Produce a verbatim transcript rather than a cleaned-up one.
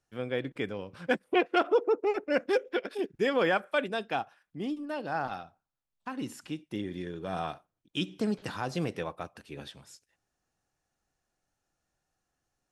自分がいるけどでもやっぱりなんかみんながパリ好きっていう理由が行ってみて初めて分かった気がします